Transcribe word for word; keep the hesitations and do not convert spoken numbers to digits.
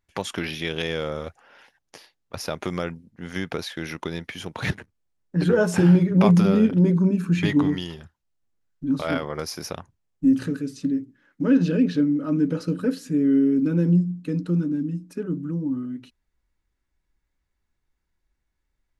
Je pense que je dirais. euh, bah, c'est un peu mal vu parce que je connais plus son prénom. Je- Ah, c'est Me- Megumi, Pardon, Megumi Fushiguro, Megumi. bien Ouais, sûr. voilà, c'est ça. Il est très très stylé. Moi, je dirais que j'aime un de mes persos préf, c'est euh, Nanami, Kento Nanami. Tu sais, le blond. euh, qui-